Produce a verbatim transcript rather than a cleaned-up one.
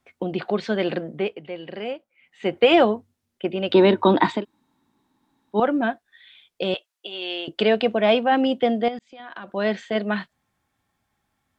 un discurso del, de, del reseteo que tiene que ver con hacer forma. Eh, eh, creo que por ahí va mi tendencia a poder ser más